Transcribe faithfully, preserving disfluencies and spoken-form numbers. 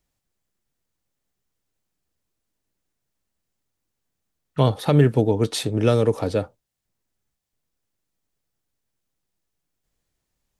어, 삼 일 보고, 그렇지. 밀라노로 가자.